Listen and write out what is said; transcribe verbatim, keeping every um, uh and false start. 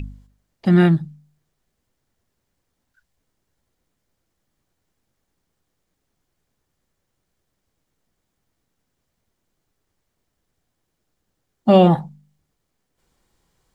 تمام. اه.